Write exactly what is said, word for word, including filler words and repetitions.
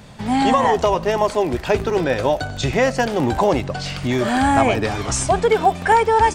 ね、今の歌はテーマソングタイトル名を地平線の向こうにという名前であります。本当に北海道らしい